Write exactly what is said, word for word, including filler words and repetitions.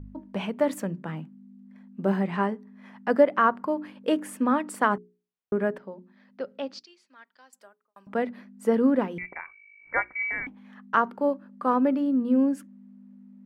बेहतर सुन पाएं। बहरहाल, अगर आपको एक स्मार्ट साथ की ज़रूरत हो तो H T Smartcast dot com पर ज़रूर आइएगा। आपको कॉमेडी, न्यूज़,